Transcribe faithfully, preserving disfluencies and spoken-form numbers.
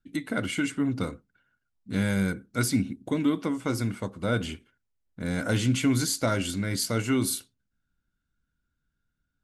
E, cara, deixa eu te perguntar. É, assim, quando eu estava fazendo faculdade, é, a gente tinha uns estágios, né? Estágios